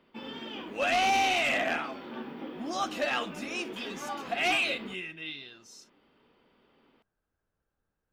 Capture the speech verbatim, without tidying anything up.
Wow! Look how deep this canyon is!